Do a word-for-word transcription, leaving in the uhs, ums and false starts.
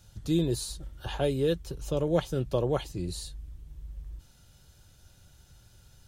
Tines ḥayat tarwiḥt n terwiḥt-is.